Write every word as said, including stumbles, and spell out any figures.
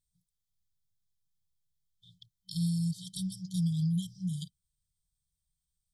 آه في كمان كانوا عاملين